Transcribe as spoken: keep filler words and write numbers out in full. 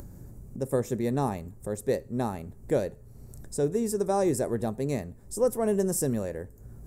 The first should be a nine. First bit, nine. Good. So these are the values that we're dumping in. So let's run it in the simulator.